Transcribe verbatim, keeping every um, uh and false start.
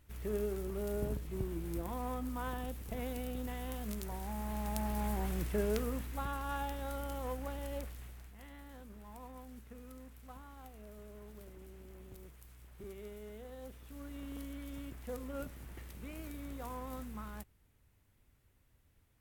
to look beyond my pain and long to fly away, and long to fly away. It's sweet to look beyond my